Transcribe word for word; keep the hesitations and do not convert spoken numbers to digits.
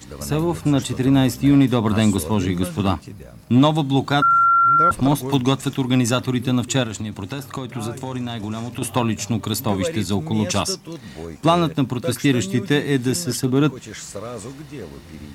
Савов на четиринайсети юни. Добър ден, госпожи и господа. Нова блокада в мост подготвят организаторите на вчерашния протест, който затвори най-голямото столично кръстовище за около час. Планът на протестиращите е да се съберат